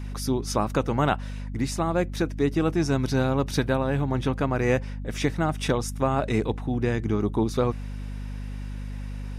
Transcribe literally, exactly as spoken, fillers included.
Slávka Tomana. Když Slávek před pěti lety zemřel, předala jeho manželka Marie všechna včelstva i obchůdek do rukou svého